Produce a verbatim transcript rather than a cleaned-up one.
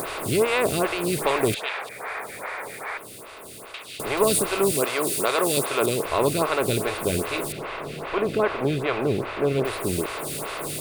AARDE foundation నివాసితులు మరియు నగరవాసులలో అవగాహన కల్పించడానికి పులికాట్ మ్యూజియంను నిర్వహిస్తుంది.